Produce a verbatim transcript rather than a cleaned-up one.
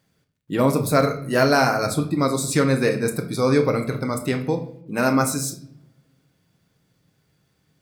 Y vamos a pasar ya la, a las últimas dos sesiones de, de este episodio para no quitarte más tiempo. Y nada más es